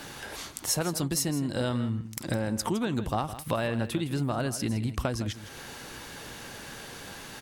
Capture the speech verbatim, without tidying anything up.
Das hat uns so ein bisschen ähm, äh, ins Grübeln gebracht, weil natürlich wissen wir alles, die Energiepreise